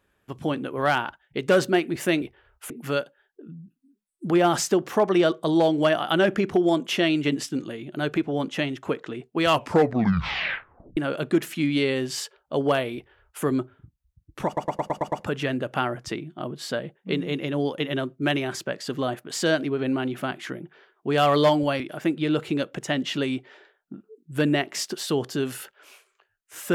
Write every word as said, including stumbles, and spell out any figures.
the point that we're at, it does make me think that we are still probably a, a long way. I know people want change instantly. I know people want change quickly. We are probably, you know, a good few years away from proper, proper gender parity, I would say, in, in, in all in, in a, many aspects of life, but certainly within manufacturing. We are a long way. I think you're looking at potentially the next sort of